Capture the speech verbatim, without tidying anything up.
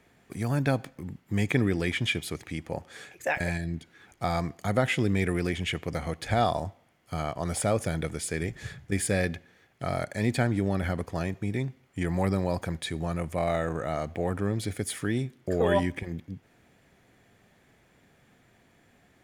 you'll end up making relationships with people. Exactly. And um, I've actually made a relationship with a hotel uh, on the south end of the city. They said, uh, anytime you want to have a client meeting, you're more than welcome to one of our uh, boardrooms if it's free, or cool. you can